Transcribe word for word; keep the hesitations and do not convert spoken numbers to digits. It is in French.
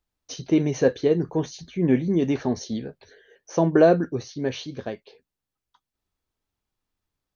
La cité messapienne constitue une ligne défensive, semblable aux symachies grecques.